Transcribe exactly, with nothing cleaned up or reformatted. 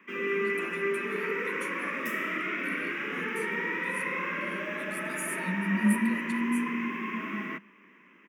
According to a benchmark, uh, it is the same as gadgets.